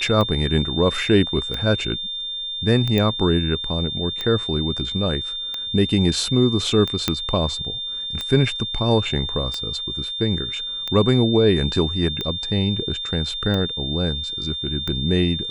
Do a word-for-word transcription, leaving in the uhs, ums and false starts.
chopping it into rough shape with the hatchet. Then he operated upon it more carefully with his knife, making as smooth a surface as possible, and finished the polishing process with his fingers, rubbing away until he had obtained as transparent a lens as if it had been made